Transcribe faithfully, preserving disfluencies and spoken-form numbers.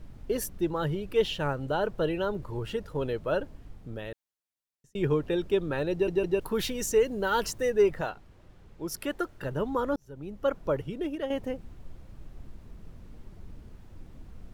इस तिमाही के शानदार परिणाम घोषित होने पर मैंने किसी होटल के मैनेजर खुशी से नाचते देखा। उसके तो कदम मानो जमीन पर पड़ ही नहीं रहे थे।